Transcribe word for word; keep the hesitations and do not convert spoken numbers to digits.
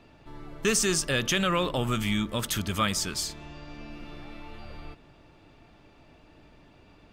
This is a general overview of two devices.